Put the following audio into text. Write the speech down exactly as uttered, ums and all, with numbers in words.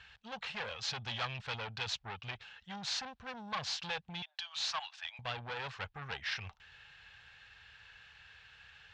"Look here," said the young fellow desperately, "you simply must let me do something by way of reparation."